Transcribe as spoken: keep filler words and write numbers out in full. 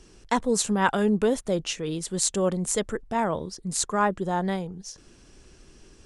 Apples from our own birthday trees were stored in separate barrels, inscribed with our names.